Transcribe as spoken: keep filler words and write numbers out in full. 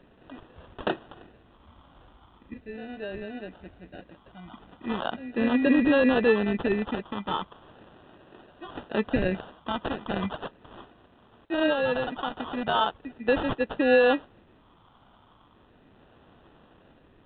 No, they're not going to do another one until you take them back. Okay, that's it then. No, no, they didn't have to do that. This is the tool.